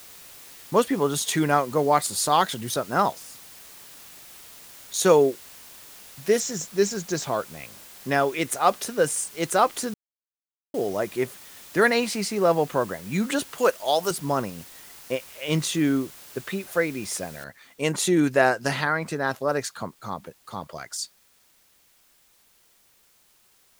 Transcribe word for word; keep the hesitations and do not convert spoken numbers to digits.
Most people just tune out and go watch the Sox or do something else. So this is this is disheartening. Now it's up to the it's up to the school. Like if they're an A C C level program, you just put all this money into the Pete Frates Center, into the the Harrington Athletics com- comp- complex.